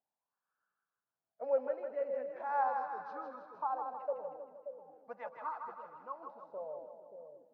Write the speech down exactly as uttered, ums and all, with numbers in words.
And when many days had passed, the Jews plotted to kill him, but their plot became known to Saul.